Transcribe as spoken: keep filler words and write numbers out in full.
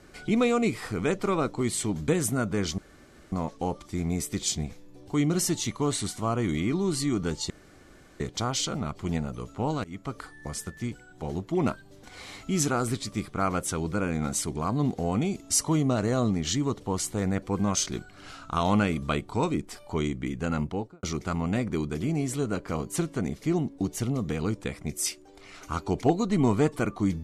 Ima i onih vetrova koji su beznadežno optimistični, koji mrseći kosu stvaraju iluziju da će čaša napunjena do pola ipak ostati polupuna. Iz različitih pravaca udarani nas uglavnom oni s kojima realni život postaje nepodnošljiv, a onaj bajkovit koji bi da nam pokažu tamo negde u daljini izgleda kao crtani film u crno-beloj tehnici. Ako pogodimo vetar koji